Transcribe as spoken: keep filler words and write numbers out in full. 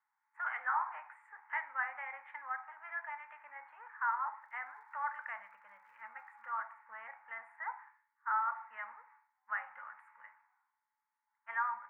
So along x and y direction, what will be the kinetic energy? Half m total kinetic energy, mx dot square plus half m y dot square. Along